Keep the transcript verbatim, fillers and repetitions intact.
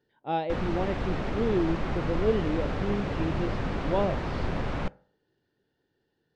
uh, if he wanted to prove the validity of who Jesus was.